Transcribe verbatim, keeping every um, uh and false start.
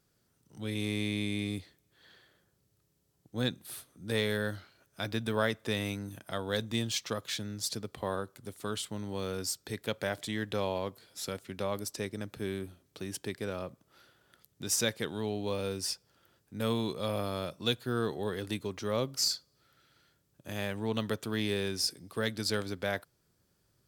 We went f- there. I did the right thing. I read the instructions to the park. The first one was pick up after your dog. So if your dog is taking a poo, please pick it up. The second rule was no uh, liquor or illegal drugs. And rule number three is Greg deserves a back